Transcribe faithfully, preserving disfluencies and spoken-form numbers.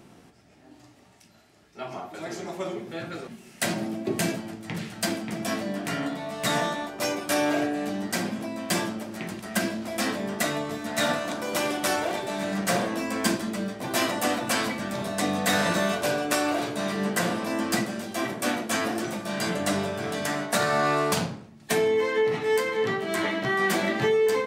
Nochmal. Sagst du noch versuchen? Ja, versuchen.